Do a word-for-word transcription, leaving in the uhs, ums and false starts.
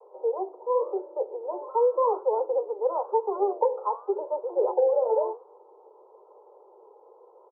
케이티엑스 있는 산소 좋아하시는 분들은 해수를 꼭 같이 드셔주세요. 올해는